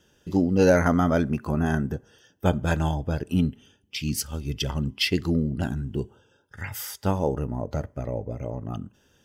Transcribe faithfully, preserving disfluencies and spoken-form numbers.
چگونه در هم عمل می کنند و بنابراین چیزهای جهان چگونه اند و رفتار ما در برابر آنان